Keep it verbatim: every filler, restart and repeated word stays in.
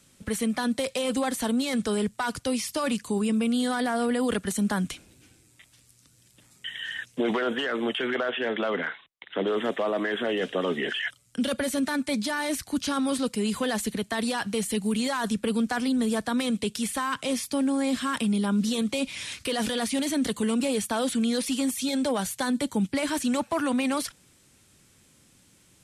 Representante Eduard Sarmiento del Pacto Histórico, bienvenido a la W, representante. Muy buenos días, muchas gracias, Laura. Saludos a toda la mesa y a toda la audiencia. Representante, ya escuchamos lo que dijo la secretaria de Seguridad y preguntarle inmediatamente, quizá esto no deja en el ambiente que las relaciones entre Colombia y Estados Unidos siguen siendo bastante complejas y no por lo menos